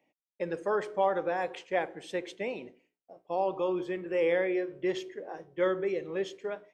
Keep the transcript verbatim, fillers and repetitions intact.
In the first part of Acts chapter sixteen, uh, Paul goes into the area of Distra, uh, Derbe and Lystra,